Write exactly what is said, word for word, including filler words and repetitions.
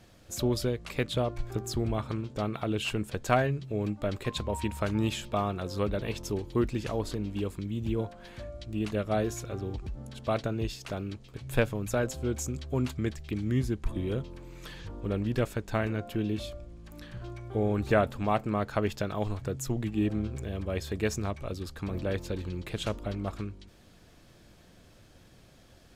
Soße, Ketchup dazu machen, dann alles schön verteilen und beim Ketchup auf jeden Fall nicht sparen, also soll dann echt so rötlich aussehen wie auf dem Video, die, der Reis, also spart dann nicht, dann mit Pfeffer und Salz würzen und mit Gemüsebrühe und dann wieder verteilen natürlich. Und ja, Tomatenmark habe ich dann auch noch dazu gegeben, äh, weil ich es vergessen habe, also das kann man gleichzeitig mit dem Ketchup reinmachen.